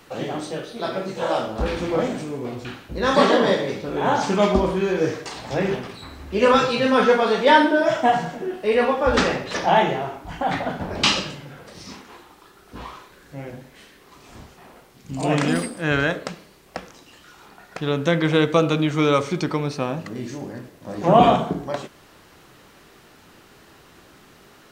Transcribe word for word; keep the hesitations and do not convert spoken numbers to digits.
La petite dame. Il n'en mange jamais. C'est pas pour refuser. Il ne mange pas de viande et il ne boit pas de vin. Ah, ja. Mon Dieu, eh ouais. Il y a longtemps que je n'avais pas entendu jouer de la flûte comme ça. Hein. Il joue, hein. Il joue. Oh. Moi,